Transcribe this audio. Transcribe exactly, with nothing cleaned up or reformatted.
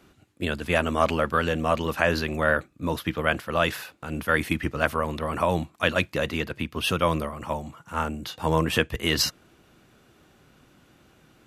you know, the Vienna model or Berlin model of housing where most people rent for life and very few people ever own their own home. I like the idea that people should own their own home, and home ownership is